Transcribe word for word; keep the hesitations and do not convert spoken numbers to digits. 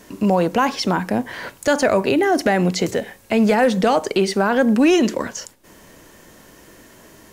mooie plaatjes maken, dat er ook inhoud bij moet zitten. En juist dat is waar het boeiend wordt.